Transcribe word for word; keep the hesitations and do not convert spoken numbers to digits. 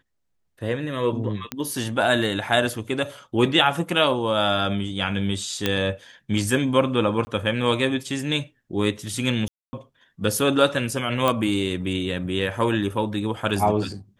فاهمني؟ ما بتب- ما مم. بتبصش بقى للحارس وكده. ودي على فكره هو مش- يعني مش مش ذنب برضه لابورتا، فاهمني؟ هو جاب تشيزني وتريشيجن مصاب، بس هو دلوقتي انا سامع ان هو بي بي بيحاول يفاوض يجيبوا حارس عاوز دلوقتي.